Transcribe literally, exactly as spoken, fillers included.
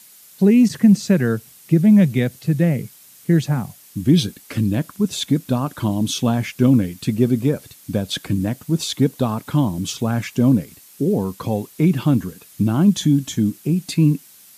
Please consider giving a gift today. Here's how. Visit connectwithskip.com slash donate to give a gift. That's connectwithskip.com slash donate. Or call eight hundred, nine two two, one eight